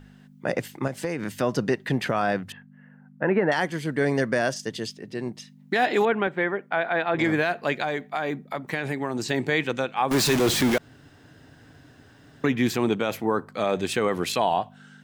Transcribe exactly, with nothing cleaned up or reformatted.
my my fave. It felt a bit contrived. And again, the actors were doing their best. It just, it didn't. Yeah, it wasn't my favorite. I, I, I'll give yeah. you that. Like, I, I, I kind of think we're on the same page. I thought, obviously, those two guys really do some of the best work uh, the show ever saw.